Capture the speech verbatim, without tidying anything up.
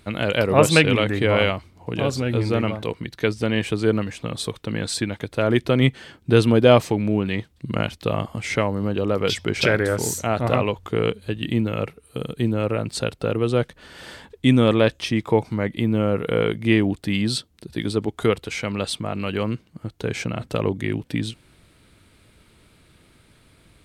Er- erről az beszélek, ja, ja, hogy ez, ezzel nem van. Tudok mit kezdeni, és azért nem is nagyon szoktam ilyen színeket állítani, de ez majd el fog múlni, mert a, a Xiaomi megy a levesbe, és át fog, átállok Aha. egy inner, inner rendszer tervezek. Inner led csíkok, meg inner uh, G U tíz, tehát igazából körte sem lesz már nagyon, teljesen átálló G U tíz.